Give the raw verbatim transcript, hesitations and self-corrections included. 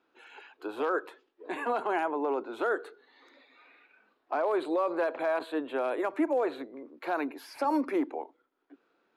Dessert. We're going to have a little dessert. I always love that passage. Uh, you know, people always kind of, some people